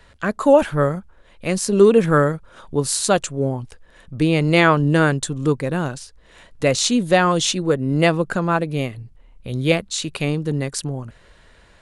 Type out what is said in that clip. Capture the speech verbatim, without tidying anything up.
I caught her and saluted her with such warmth, being now none to look at us, that she vowed she would never come out again, and yet she came the next morning.